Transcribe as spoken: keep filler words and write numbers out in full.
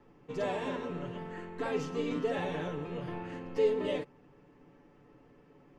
Den, každý den, ty mě